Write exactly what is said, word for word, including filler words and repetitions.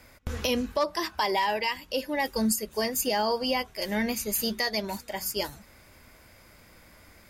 En pocas palabras, es una consecuencia obvia que no necesita demostración.